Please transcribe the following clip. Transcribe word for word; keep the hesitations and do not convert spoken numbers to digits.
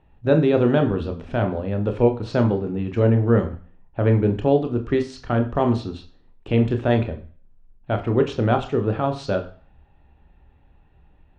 Then the other members of the family and the folk assembled in the adjoining room, having been told of the priest's kind promises, came to thank him. After which the master of the house said,